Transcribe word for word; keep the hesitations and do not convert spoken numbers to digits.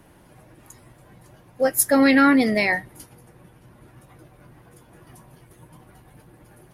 What's going on in there?